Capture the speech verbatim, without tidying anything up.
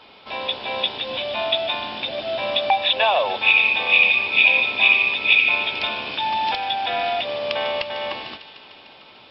Snow.